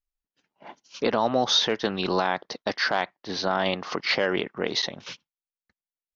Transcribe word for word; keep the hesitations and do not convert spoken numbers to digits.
It almost certainly lacked a track designed for chariot racing.